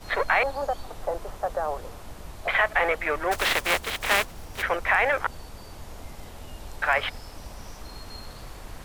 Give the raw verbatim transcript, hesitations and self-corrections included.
zu hundert Prozent verdaulich. Es hat eine biologische Wertigkeit, die von keinem reicht.